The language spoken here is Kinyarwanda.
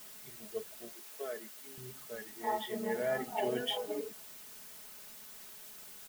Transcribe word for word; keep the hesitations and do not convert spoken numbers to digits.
ivuga ku butwari bw'imyitwarire ya Jenerali George